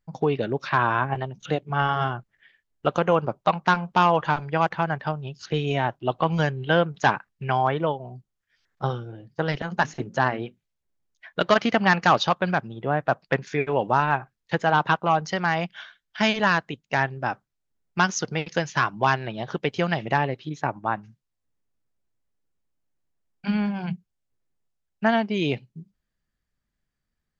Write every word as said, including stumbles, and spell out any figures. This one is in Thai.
คุยกับลูกค้าอันนั้นเครียดมากแล้วก็โดนแบบต้องตั้งเป้าทำยอดเท่านั้นเท่านี้เครียดแล้วก็เงินเริ่มจะน้อยลงเออก็เลยต้องตัดสินใจแล้วก็ที่ทำงานเก่าชอบเป็นแบบนี้ด้วยแบบเป็นฟิลแบบว่าเธอจะลาพักร้อนใช่ไหมให้ลาติดกันแบบมากสุดไม่เกินสามวันอะไรเงี้ยคือไปเที่ยวไหนไม่ได้เลยพี่สามวันอืมนั่นน่ะดี